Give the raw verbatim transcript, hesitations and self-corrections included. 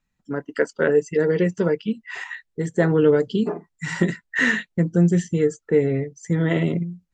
matemáticas para decir, a ver, esto va aquí, este ángulo va aquí. Entonces, sí, este, sí me,